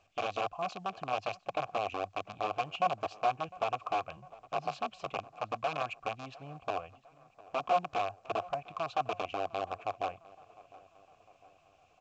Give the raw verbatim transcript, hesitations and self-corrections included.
It is impossible to resist the conclusion that the invention of the standard thread of carbon as a substitute for the burners previously employed opened the path to the practical subdivision of the electric light.